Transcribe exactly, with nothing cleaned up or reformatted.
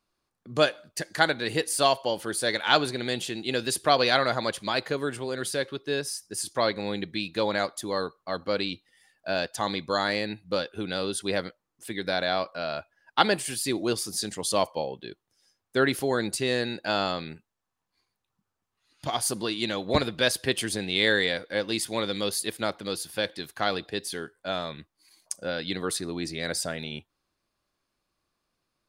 but to, kind of to hit softball for a second, I was going to mention, you know, this probably, I don't know how much my coverage will intersect with this. This is probably going to be going out to our, our buddy uh, Tommy Bryan, but who knows? We haven't figured that out. Uh, I'm interested to see what Wilson Central softball will do. thirty-four and ten, um, possibly, you know, one of the best pitchers in the area, at least one of the most, if not the most effective, Kylie Pitzer, um, uh, University of Louisiana signee.